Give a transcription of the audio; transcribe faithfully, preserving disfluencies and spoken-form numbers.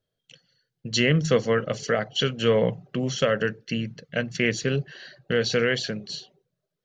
James suffered a fractured jaw, two shattered teeth, and facial lacerations.